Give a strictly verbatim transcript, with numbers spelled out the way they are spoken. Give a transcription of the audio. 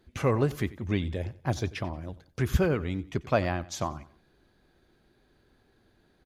prolific reader as a child, preferring to play outside.